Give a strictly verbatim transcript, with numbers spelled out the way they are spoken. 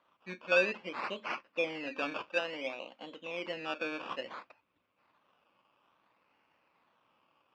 He played his sixth game against Daniel and made another assist.